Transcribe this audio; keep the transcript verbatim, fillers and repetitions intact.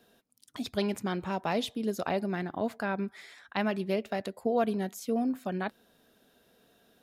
Ich bringe jetzt mal ein paar Beispiele, so allgemeine Aufgaben. Einmal die weltweite Koordination von